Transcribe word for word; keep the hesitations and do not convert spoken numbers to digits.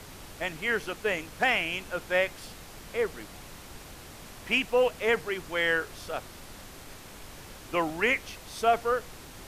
And here's the thing, pain affects everyone. People everywhere suffer. The rich suffer,